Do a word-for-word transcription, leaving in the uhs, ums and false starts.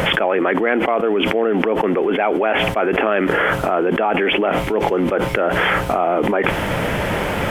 Scully. My grandfather was born in Brooklyn, but was out west by the time uh, the Dodgers left Brooklyn. But uh, uh, my